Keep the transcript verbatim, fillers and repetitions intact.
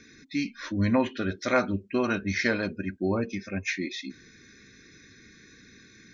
Fu inoltre traduttore di celebri poeti francesi.